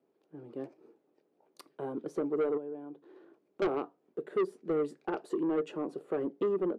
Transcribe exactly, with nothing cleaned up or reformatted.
There we go. Um, assemble the other way around. But because there is absolutely no chance of fraying, even at